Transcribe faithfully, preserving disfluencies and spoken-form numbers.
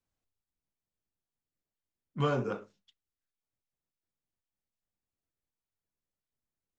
Manda.